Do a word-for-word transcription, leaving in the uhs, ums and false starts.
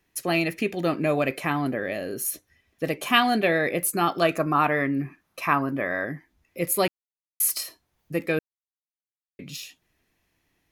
explain, if people don't know what a calendar is, that a calendar, it's not like a modern calendar. It's like a list that goes